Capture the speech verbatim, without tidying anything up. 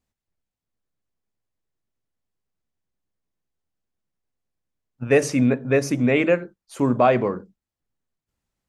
Design- Designated Survivor.